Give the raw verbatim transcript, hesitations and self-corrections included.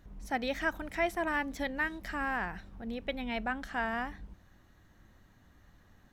สวัสดีค่ะคนไข้สรานเชิญนั่งค่ะวันนี้เป็นยังไงบ้างคะ